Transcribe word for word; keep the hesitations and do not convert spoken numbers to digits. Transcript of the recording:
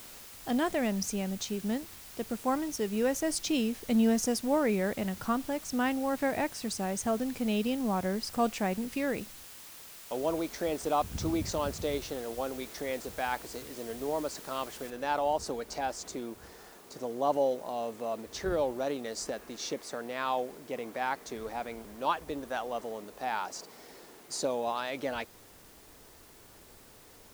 Another M C M achievement, the performance of U S S Chief and U S S Warrior in a complex mine warfare exercise held in Canadian waters called Trident Fury. A one-week transit up, two weeks on station, and a one-week transit back is, is an enormous accomplishment, and that also attests to, to the level of uh, material readiness that these ships are now getting back to, having not been to that level in the past. So uh, again, I